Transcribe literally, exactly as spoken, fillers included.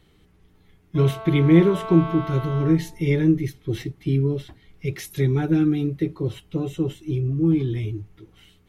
Los primeros computadores eran dispositivos extremadamente costosos y muy lentos.